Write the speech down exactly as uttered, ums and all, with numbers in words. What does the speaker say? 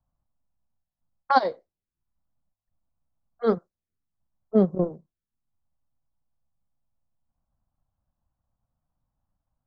はい。うん。うんうん。